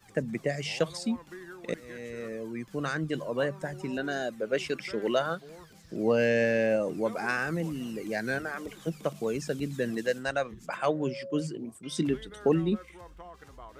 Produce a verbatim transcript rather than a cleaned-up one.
المكتب بتاعي الشخصي، آه، ويكون عندي القضايا بتاعتي اللي انا بباشر شغلها، و... وابقى عامل يعني انا عامل خطة كويسة جدا لده، ان انا بحوش جزء من الفلوس اللي بتدخل لي